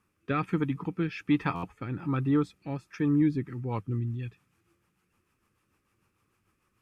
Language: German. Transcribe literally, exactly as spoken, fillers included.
Dafür war die Gruppe später auch für einen Amadeus Austrian Music Award nominiert.